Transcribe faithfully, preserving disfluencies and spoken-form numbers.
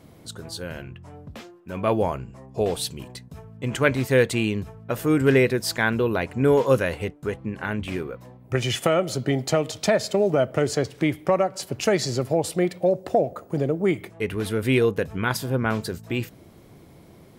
is concerned. Number one. Horse meat. In twenty thirteen, a food-related scandal like no other hit Britain and Europe. British firms have been told to test all their processed beef products for traces of horse meat or pork within a week. It was revealed that massive amounts of beef